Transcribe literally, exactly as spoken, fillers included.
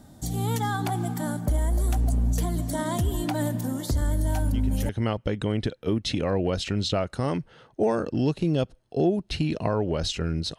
You can check them out by going to O T R westerns dot com or looking up O T R Westerns